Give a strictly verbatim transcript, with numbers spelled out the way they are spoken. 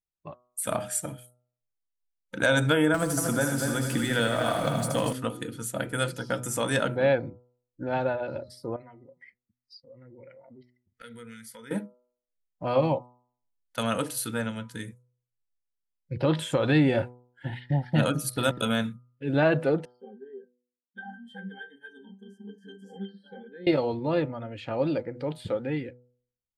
صح صح. لا انا دماغي رمت السودان، السودان كبيرة على مستوى افريقيا، بس بعد كده افتكرت السعودية اكبر. شباب. لا لا لا لا، السودان أكبر. السودان أكبر يا معلم. اكبر من السعودية. أه. طب انا قلت السودان، وما انت ايه؟ أنت قلت السعودية. انا قلت السودان بامان. لا أنت قلت السعودية. لا أنا مش هكدب عليك في هذه النقطة، بس قلت السعودية والله، ما أنا مش هقول لك، أنت قلت السعودية.